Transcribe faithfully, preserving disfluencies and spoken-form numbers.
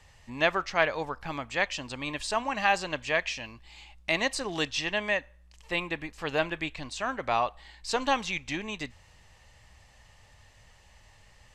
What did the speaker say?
never try to overcome objections. I mean, if someone has an objection and it's a legitimate thing to be for them to be concerned about, sometimes you do need to